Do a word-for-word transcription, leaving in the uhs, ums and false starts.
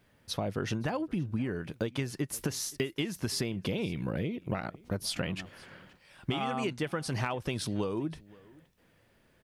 P S five version. That would be weird. Like, is it's the it is the same game, right? Wow, that's strange. Maybe um, there'll be a difference in how things load.